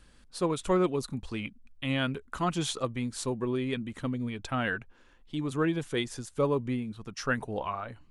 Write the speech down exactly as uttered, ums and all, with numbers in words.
So his toilet was complete, and, conscious of being soberly and becomingly attired, he was ready to face his fellow beings with a tranquil eye.